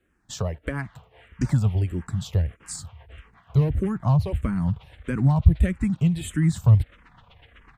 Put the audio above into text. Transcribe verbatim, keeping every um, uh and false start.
strike back because of legal constraints. The report also found that while protecting industries from